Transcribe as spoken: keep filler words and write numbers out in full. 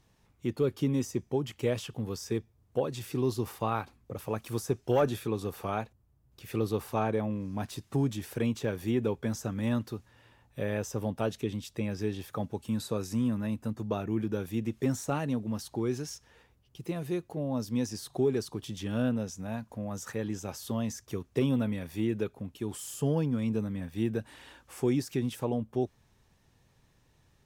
E estou aqui nesse podcast com você, Pode Filosofar, para falar que você pode filosofar, que filosofar é uma atitude frente à vida, ao pensamento, é essa vontade que a gente tem às vezes de ficar um pouquinho sozinho, né, em tanto barulho da vida e pensar em algumas coisas que tem a ver com as minhas escolhas cotidianas, né, com as realizações que eu tenho na minha vida, com o que eu sonho ainda na minha vida. Foi isso que a gente falou um pouco